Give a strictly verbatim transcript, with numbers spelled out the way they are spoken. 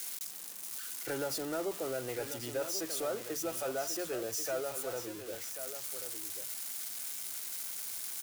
Relacionado con la negatividad sexual es la falacia de la escala fuera de lugar.